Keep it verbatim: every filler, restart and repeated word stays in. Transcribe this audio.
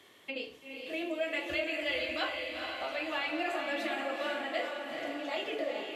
Cream മുഴുവൻ decorate ചെയ്ത് കഴിയുമ്പോൾ പപ്പയ്ക്ക് ഭയങ്കര സന്തോഷമാണ്. പപ്പ വന്നിട്ട് ലൈറ്റ് ഇട്ട് കഴിയും.